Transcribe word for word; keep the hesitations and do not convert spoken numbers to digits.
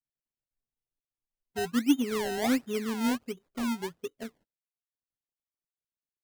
Au début du Moyen Âge, le milieu se distingue de ses F.